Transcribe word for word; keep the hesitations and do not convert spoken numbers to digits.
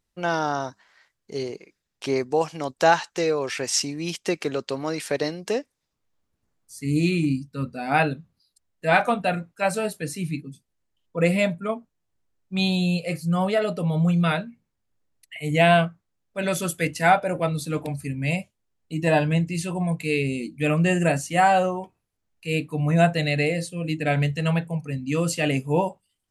una eh, que vos notaste o recibiste que lo tomó diferente? Sí, total. Te voy a contar casos específicos. Por ejemplo, mi exnovia lo tomó muy mal. Ella pues lo sospechaba, pero cuando se lo confirmé, literalmente hizo como que yo era un desgraciado, que cómo iba a tener eso, literalmente no me comprendió, se alejó.